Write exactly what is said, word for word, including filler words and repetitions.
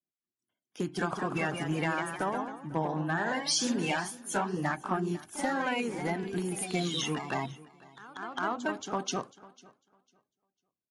Keď trochu viac vyrástol, bol najlepším jazdcom na koni v celej zemplínskej župe. Albert počul...